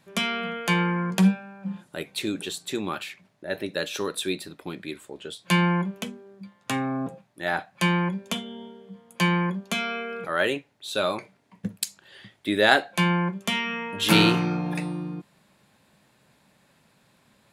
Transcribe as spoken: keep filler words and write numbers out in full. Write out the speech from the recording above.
like too just too much. I think that's short, sweet, to the point, beautiful. Just yeah. Alrighty, so do that. G.